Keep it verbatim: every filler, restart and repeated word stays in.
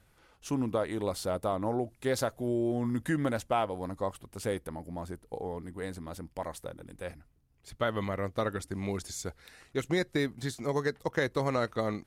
sunnuntai-illassa, ja tämä on ollut kesäkuun kymmenes päivä vuonna kaksituhattaseitsemän, kun mä oon sit, oon, niin kuin ensimmäisen Parasta Ennenkin tehnyt. Se päivämäärä on tarkasti muistissa. Jos miettii, siis no, okei, okay, tuohon aikaan